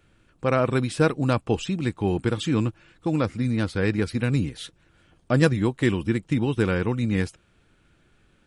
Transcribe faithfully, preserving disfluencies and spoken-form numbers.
para revisar una posible cooperación con las líneas aéreas iraníes. Añadió que los directivos de la aerolínea